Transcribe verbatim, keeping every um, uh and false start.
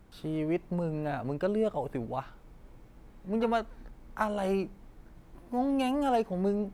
ชีวิตมึงอ่ะมึงก็เลือกเอาสิวะมึงจะมาอะไรงงแงงอะไรของมึง